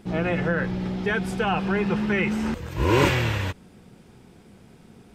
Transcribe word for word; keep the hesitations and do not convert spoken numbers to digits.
And it hurt. Dead stop, right in the face.